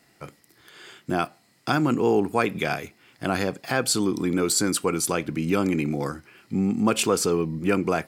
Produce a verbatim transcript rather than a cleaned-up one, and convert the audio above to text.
Now, I'm an old white guy, and I have absolutely no sense what it's like to be young anymore, much less a young black